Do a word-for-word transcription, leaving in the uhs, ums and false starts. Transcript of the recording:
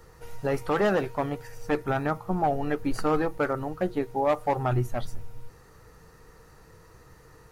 La historia del cómic se planeó como un episodio pero nunca llegó a formalizarse.